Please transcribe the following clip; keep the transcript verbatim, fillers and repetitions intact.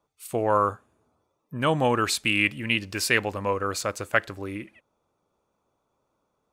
For no motor speed, you need to disable the motor, so that's effectively